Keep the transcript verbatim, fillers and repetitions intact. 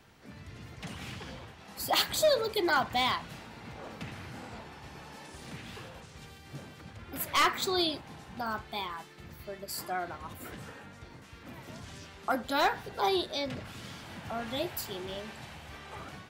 It's actually looking not bad. It's actually not bad for the start off. Are Dark Knight and are they teaming?